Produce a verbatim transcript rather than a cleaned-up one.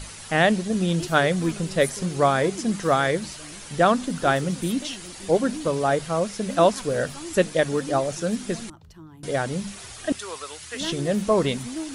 And in the meantime, we can take some rides and drives down to Diamond Beach, over to the lighthouse and elsewhere, said Edward Ellison, his adding, and do a little fishing and boating.